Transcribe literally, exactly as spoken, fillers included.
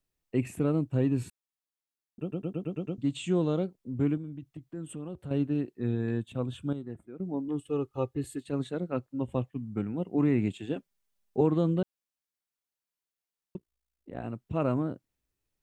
Ekstradan taydı sıkıyorum. Geçici olarak bölümün bittikten sonra taydı e, çalışmayı hedefliyorum. Ondan sonra K P S S çalışarak aklımda farklı bir bölüm var. Oraya geçeceğim. Oradan da yani paramı